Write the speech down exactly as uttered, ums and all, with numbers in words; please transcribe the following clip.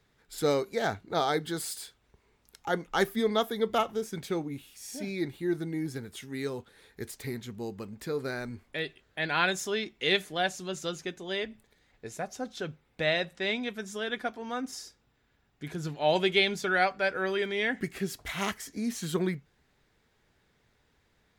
So, yeah, no, I just, I'm, I feel nothing about this until we see yeah. and hear the news and it's real, it's tangible. But until then. And, and honestly, if Last of Us does get delayed, is that such a bad thing if it's delayed a couple months? Because of all the games that are out that early in the year? Because PAX East is only